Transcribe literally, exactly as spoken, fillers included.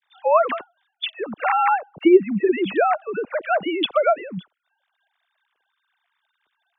forma de tentar desintermediar toda essa cadeia de pagamento.